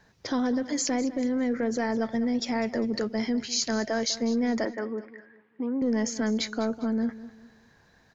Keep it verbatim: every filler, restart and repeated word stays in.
تا حالا پسری بهم ابراز علاقه نکرده بود و بهم پیشنهاد آشنایی نداده بود. نمیدونستم چی کار کنم.